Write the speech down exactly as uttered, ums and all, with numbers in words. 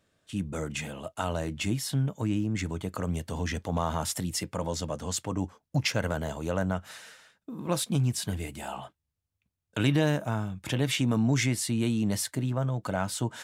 T. Burgell, ale Jason o jejím životě kromě toho, že pomáhá strýci provozovat hospodu u Červeného jelena, vlastně nic nevěděl. Lidé a především muži si její neskrývanou krásu